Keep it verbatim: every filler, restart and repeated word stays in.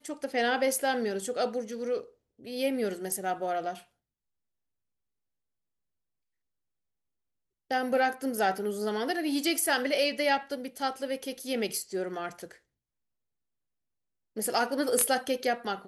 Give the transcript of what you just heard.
çok da fena beslenmiyoruz. Çok abur cuburu yemiyoruz mesela bu aralar. Ben bıraktım zaten uzun zamandır. Hani yiyeceksen bile evde yaptığım bir tatlı ve keki yemek istiyorum artık. Mesela aklımda da ıslak kek yapmak